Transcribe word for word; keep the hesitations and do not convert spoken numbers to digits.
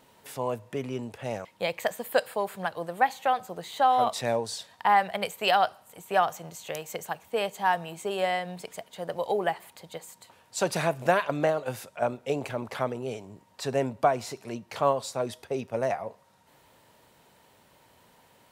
Five billion pounds. Yeah, because that's the footfall from like all the restaurants, all the shops, hotels, um, and it's the art, it's the arts industry. So it's like theatre, museums, et cetera, that were all left to just. So to have that amount of um, income coming in, to then basically cast those people out.